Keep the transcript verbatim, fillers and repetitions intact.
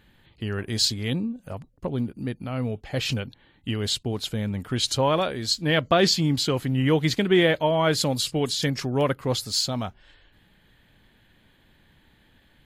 here at S E N. I've probably met no more passionate U S sports fan than Chris Tyler. He's now basing himself in New York. He's going to be our eyes on Sports Central right across the summer.